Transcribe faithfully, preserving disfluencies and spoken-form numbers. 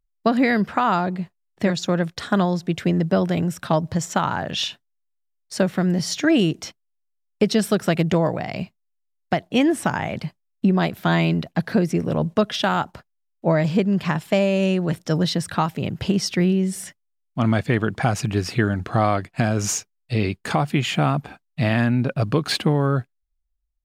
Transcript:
Well, here in Prague, there are sort of tunnels between the buildings called passage. So from the street, it just looks like a doorway. But inside, you might find a cozy little bookshop or a hidden cafe with delicious coffee and pastries. One of my favorite passages here in Prague has a coffee shop and a bookstore